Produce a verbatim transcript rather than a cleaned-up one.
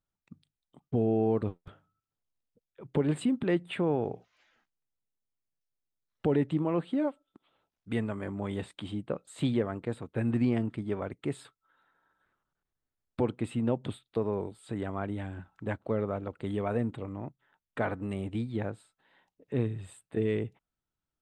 por, por el simple hecho, por etimología, viéndome muy exquisito, sí llevan queso, tendrían que llevar queso, porque si no, pues todo se llamaría de acuerdo a lo que lleva dentro, ¿no? Carnerillas, este.